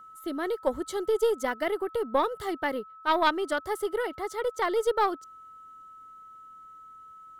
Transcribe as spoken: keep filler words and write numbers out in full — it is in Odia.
ସେମାନେ କହୁଛନ୍ତି ଯେ ଏ ଜାଗାରେ ଗୋଟେ ବମ୍ ଥାଇପାରେ, ଆଉ ଆମେ ଯଥାଶୀଘ୍ର ଏଠା ଛାଡ଼ି ଚାଲିଯିବା ଉଚିତ ।